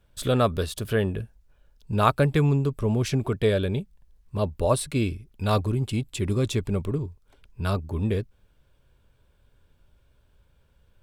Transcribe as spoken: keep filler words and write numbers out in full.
ఆఫీసులో నా best friend నాకంటే ముందు ప్రమోషన్ కొట్టేయాలని మా బాస్కి నా గురించి చెడుగా చెప్పినప్పుడు నా గుండె